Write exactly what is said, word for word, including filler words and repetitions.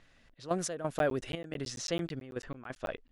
As long as I don't fight with him, it is the same to me with whom I fight.